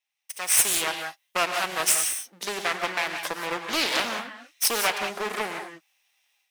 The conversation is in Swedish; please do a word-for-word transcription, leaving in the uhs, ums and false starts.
ska se vem hennes blivande män kommer att bli. Så att hon går runt